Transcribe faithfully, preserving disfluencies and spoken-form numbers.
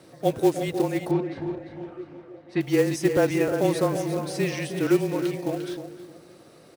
On profite, on écoute. C'est bien, c'est pas bien, on s'en fout, c'est juste le moment qui compte.